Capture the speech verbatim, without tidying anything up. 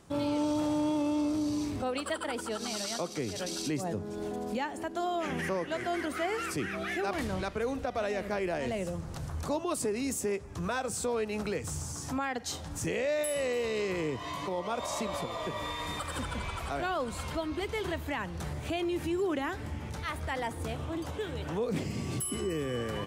Cobrita traicionero. Ya ok, no listo. Bueno. ¿Ya está todo, todo, okay. todo entre ustedes? Sí. Qué la, bueno. La pregunta para Yajaira es... Me alegro. ¿Cómo se dice marzo en inglés? March. Sí. Como Marge Simpson. Rose, completa el refrán. Genio y figura. Hasta la C. Muy bien.